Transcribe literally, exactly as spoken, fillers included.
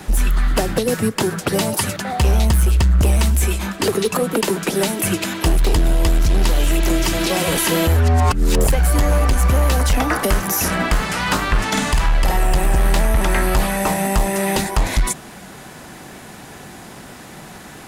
Bad belly people plenty, plenty, plenty. Look, look, old people plenty. But they know one thing that you don't ginger yourself. Sexy ladies blow your trumpets.